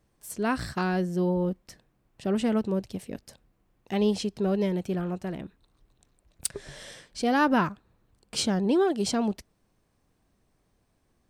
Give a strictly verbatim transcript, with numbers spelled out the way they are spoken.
ההצלחה הזאת? שלוש שאלות מאוד כיפיות. אני אישית מאוד נהניתי לענות עליהן. שאלה הבאה, כשאני מרגישה מות...